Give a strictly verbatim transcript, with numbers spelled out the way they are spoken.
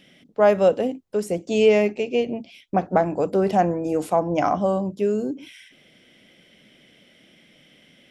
private ấy, tôi sẽ chia cái cái mặt bằng của tôi thành nhiều phòng nhỏ hơn chứ.